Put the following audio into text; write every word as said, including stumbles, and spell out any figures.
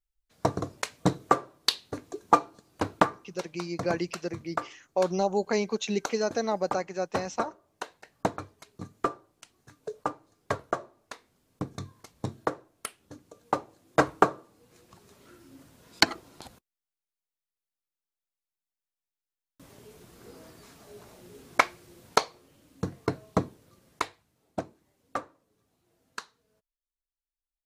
किधर गई ये गाड़ी, किधर गई? और ना वो कहीं कुछ लिख के जाते हैं ना बता के जाते हैं ऐसा।